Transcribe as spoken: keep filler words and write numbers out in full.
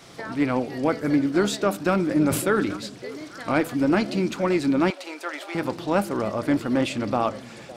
you know, what, I mean, there's stuff done in the thirties, all right? From the nineteen twenties and the nineteen thirties, we have a plethora of information about